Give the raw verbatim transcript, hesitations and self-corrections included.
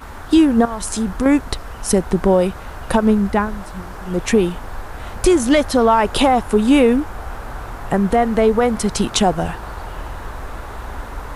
"You nasty brute," said the boy, coming down to him from the tree. "'Tis little I care for you." And then they went at each other.